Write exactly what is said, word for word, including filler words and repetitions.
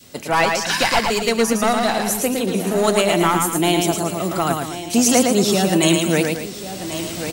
But right, yeah, there, there was a moment I was thinking before they announced the names, I thought, oh God, please let me hear the name correctly.